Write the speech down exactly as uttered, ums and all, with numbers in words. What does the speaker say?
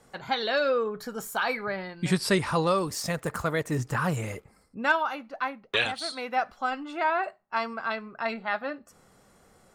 And hello to the siren. You should say hello, Santa Claretta's diet. No, I, I, yes. I haven't made that plunge yet. I'm I'm I haven't.